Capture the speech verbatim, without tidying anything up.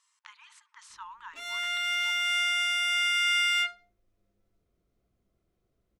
That isn't the song I wanted to sing.